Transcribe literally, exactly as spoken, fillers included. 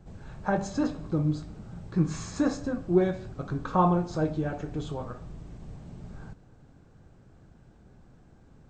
had symptoms consistent with a concomitant psychiatric disorder.